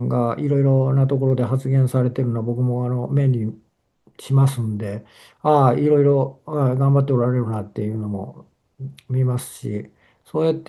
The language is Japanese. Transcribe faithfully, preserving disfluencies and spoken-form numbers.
がいろいろなところで発言されてるのは僕もあの目にしますんで、ああ、いろいろああ頑張っておられるなっていうのも見ますし、そうやっ